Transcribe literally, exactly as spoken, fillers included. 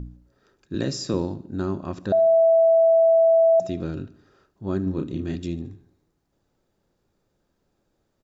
Less so now after the festival, one would imagine.